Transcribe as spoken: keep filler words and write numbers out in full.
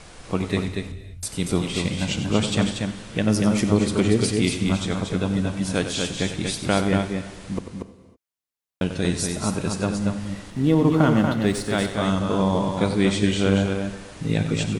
Politechnicki był dzisiaj naszym gościem. Ja nazywam się Borys Kozielski. Jeśli macie ochotę do mnie napisać w jakiejś sprawie, to jest adres domu. Nie uruchamiam tutaj Skype'a, bo okazuje się, że jakoś